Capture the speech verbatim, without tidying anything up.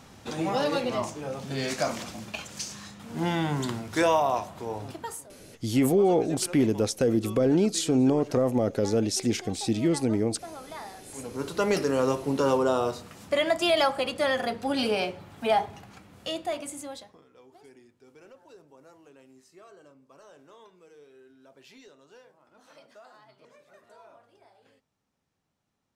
Его успели доставить в больницу, но травмы оказались слишком серьезными, и он...